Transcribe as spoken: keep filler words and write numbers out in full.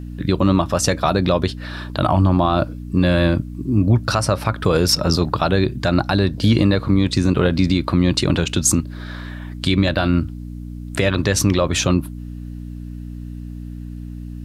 die Runde macht, was ja gerade, glaube ich, dann auch nochmal eine, ein gut krasser Faktor ist. Also gerade dann alle, die in der Community sind oder die die Community unterstützen, geben ja dann währenddessen, glaube ich, schon